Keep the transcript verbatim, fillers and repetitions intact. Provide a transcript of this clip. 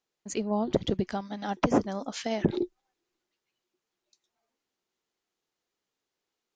It has evolved to become an artisanal affair.